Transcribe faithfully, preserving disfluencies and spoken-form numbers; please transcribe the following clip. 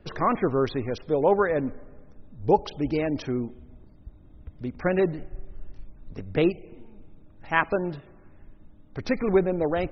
controversy has spilled over, and books began to be printed. Debate happened, particularly within the rank